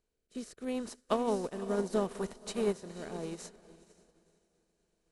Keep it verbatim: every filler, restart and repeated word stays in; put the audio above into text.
She screams, "Oh," and runs off with tears in her eyes.